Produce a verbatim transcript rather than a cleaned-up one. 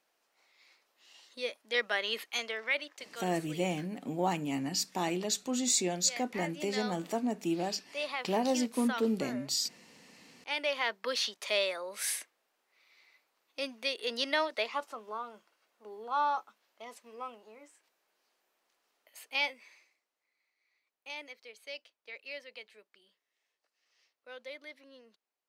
Yeah, they're buddies and they're ready to go to sleep. Evident, guanyen espai les posicions yeah, que plantegen you know, alternatives clares i contundents. And they have bushy tails. And they, and you know, they have some long, long, they have some long ears. And, and if they're sick, their ears will get droopy. Well, they're living in